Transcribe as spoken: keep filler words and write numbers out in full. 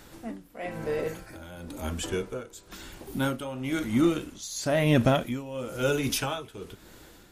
And Fran Bird. And I'm Stuart Burks. Now, Don, you, you were saying about your early childhood.